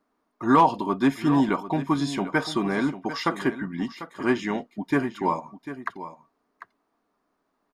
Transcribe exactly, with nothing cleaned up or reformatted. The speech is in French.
L'ordre définit leur composition personnelle pour chaque république, région ou territoire.